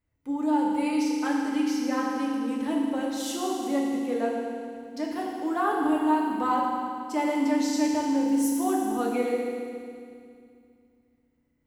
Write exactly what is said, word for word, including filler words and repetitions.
पूरा देश अंतरिक्ष यात्रीक निधन पर शोक व्यक्त केलक जखन उड़ान भरलाक बाद चैलेंजर शटलमे विस्फोट भऽ गेल।